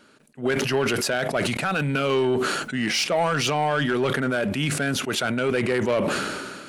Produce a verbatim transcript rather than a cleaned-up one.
with Georgia Tech. Like, you kind of know who your stars are. You're looking at that defense, which I know they gave up